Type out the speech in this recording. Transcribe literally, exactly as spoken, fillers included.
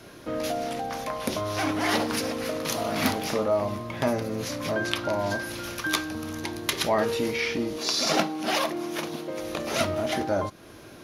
Alright, put um, pens, nice cloth, warranty sheets. Actually, that